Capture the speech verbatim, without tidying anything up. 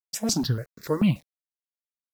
listen to it for me.